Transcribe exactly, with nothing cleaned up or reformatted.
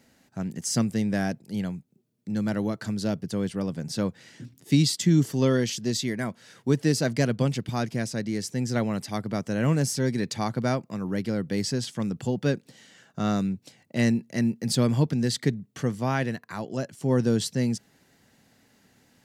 Um, it's something that, you know, no matter what comes up, it's always relevant. So Feast to Flourish this year. Now, with this, I've got a bunch of podcast ideas, things that I want to talk about that I don't necessarily get to talk about on a regular basis from the pulpit. Um, and, and, and so I'm hoping this could provide an outlet for those things.